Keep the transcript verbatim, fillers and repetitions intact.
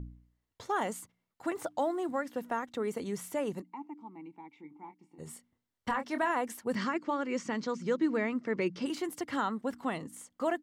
Plus, Quince only works with factories that use safe and ethical manufacturing practices. Pack your bags with high-quality essentials you'll be wearing for vacations to come with Quince. Go to